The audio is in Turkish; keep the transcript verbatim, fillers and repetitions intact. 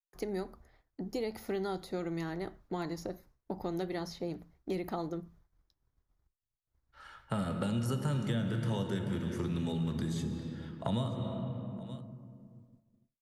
Vaktim yok. Direkt fırına atıyorum yani. Maalesef o konuda biraz şeyim. Geri kaldım. Ha, ben de zaten genelde tavada yapıyorum fırınım olmadığı için. Ama ama